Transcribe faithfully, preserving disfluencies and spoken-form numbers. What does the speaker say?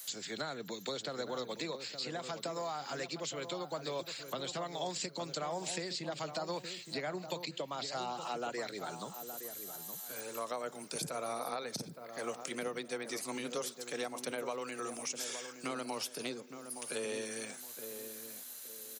excepcional, puedo estar de acuerdo contigo. Sí le ha faltado a, al equipo, sobre todo cuando, cuando estaban once contra once, sí le ha faltado llegar un poquito más a, al área rival, ¿no? Eh, lo acaba de contestar a Alex, que los primeros veinte a veinticinco minutos queríamos tener balón y no lo hemos, no lo hemos tenido. Eh,